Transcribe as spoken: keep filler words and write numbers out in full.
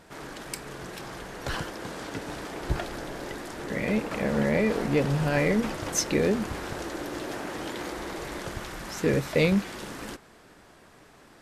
Alright, alright, we're getting higher. That's good. Is there a thing?